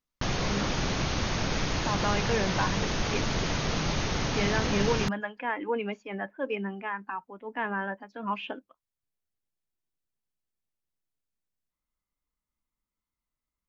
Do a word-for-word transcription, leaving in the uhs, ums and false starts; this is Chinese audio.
找到一个人把也也让如果你们能干，如果你们显得特别能干，把活都干完了，他正好省了。